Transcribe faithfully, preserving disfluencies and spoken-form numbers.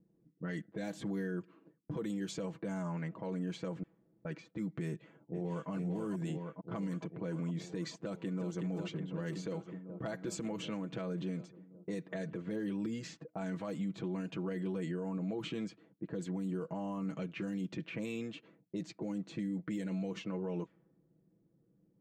right? That's where putting yourself down and calling yourself like stupid or unworthy come into play when you stay stuck in those emotions, right? So practice emotional intelligence. It, at the very least, I invite you to learn to regulate your own emotions, because when you're on a journey to change, it's going to be an emotional roller coaster.